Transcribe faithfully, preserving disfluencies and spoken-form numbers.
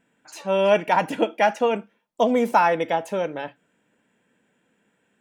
เชิญการเชิญการเชิญต้องมีทรายในการเชิญไหม